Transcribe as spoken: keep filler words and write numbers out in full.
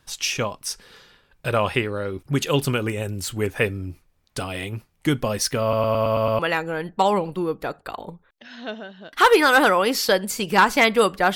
shot at our hero, which ultimately ends with him dying. Goodbye, Scar. 我们两个人包容度又比较高。他平常就很容易生气，可他现在就比较